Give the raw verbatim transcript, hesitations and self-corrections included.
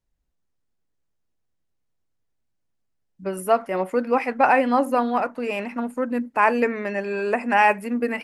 بالظبط، يعني المفروض الواحد بقى ينظم وقته. يعني احنا المفروض نتعلم من اللي احنا قاعدين